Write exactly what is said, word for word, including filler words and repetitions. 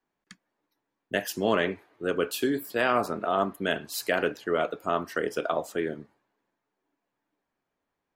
Next morning, there were two thousand armed men scattered throughout the palm trees at Al-Fayoum.